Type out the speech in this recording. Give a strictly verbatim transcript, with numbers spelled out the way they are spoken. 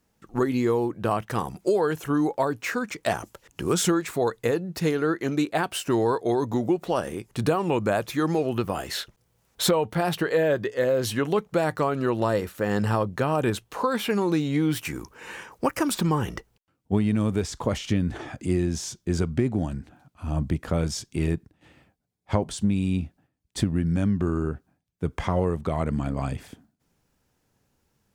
radio dot com or through our church app. Do a search for Ed Taylor in the App Store or Google Play to download that to your mobile device. So, Pastor Ed, as you look back on your life and how God has personally used you, what comes to mind? Well, you know, this question is is a big one uh, because it helps me to remember the power of God in my life.